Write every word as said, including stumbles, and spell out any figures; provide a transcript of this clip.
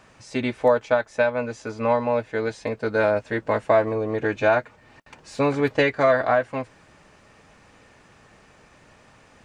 C D four track seven. This is normal if you're listening to the three point five millimeter jack. As soon as we take our iPhone